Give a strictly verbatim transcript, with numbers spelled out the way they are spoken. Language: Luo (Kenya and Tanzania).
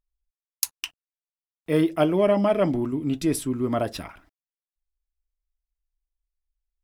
Ei aluora mar rambulu nitie sulwe marachar.